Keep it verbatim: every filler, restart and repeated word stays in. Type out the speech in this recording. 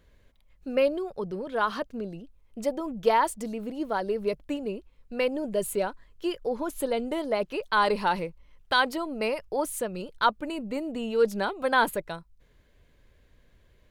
ਮੈਨੂੰ ਉਦੋਂ ਰਾਹਤ ਮਿਲੀ ਜਦੋਂ ਗੈਸ ਡਿਲੀਵਰੀ ਵਾਲੇ ਵਿਅਕਤੀ ਨੇ ਮੈਨੂੰ ਦੱਸਿਆ ਕੀ ਉਹ ਸਿਲੰਡਰ ਲੈ ਕੇ ਆ ਰਿਹਾ ਹੈ, ਤਾਂ ਜੋ ਮੈਂ ਉਸ ਸਮੇਂ ਆਪਣੇ ਦਿਨ ਦੀ ਯੋਜਨਾ ਬਣਾ ਸਕਾਂ।